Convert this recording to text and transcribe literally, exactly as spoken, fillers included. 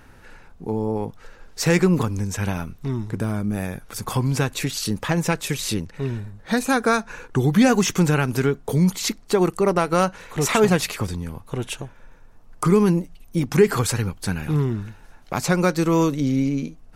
뭐 세금 걷는 사람, 음. 그다음에 무슨 검사 출신, 판사 출신, 음. 회사가 로비하고 싶은 사람들을 공식적으로 끌어다가 그렇죠. 사회살시키거든요. 그렇죠. 그러면 이 브레이크 걸 사람이 없잖아요. 음. 마찬가지로 이